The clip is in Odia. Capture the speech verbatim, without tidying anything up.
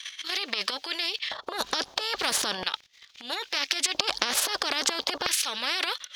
ଡେଲିଭରି ବେଗକୁ ନେଇ ମୁଁ ଅତି ପ୍ରସନ୍ନ। ମୋ ପ୍ୟାକେଜଟି ଆଶା କରାଯାଉଥିବା ସମୟର